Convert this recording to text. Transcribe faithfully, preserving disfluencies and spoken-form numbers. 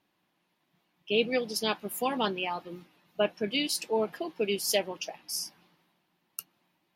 Gabriel does not perform on the album, but produced or co-produced several tracks.